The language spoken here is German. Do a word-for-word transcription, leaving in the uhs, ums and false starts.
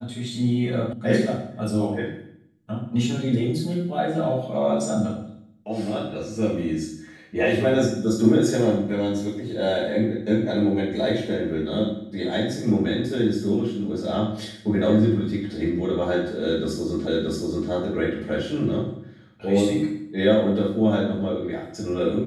natürlich die äh, Preise Echt? ab. Also, Okay. ne, nicht nur die Lebensmittelpreise, auch äh, alles andere. Oh Mann, das ist ja mies. Ja, ich meine, das, das Dumme ist ja, wenn man es wirklich äh, in irgendeinem Moment gleichstellen will. Ne? Die einzigen Momente historisch in den U S A, wo genau diese Politik betrieben wurde, war halt äh, das, Resultat, das Resultat der Great Depression. Ne? Richtig. Und, ja, und davor halt nochmal irgendwie achtzehn oder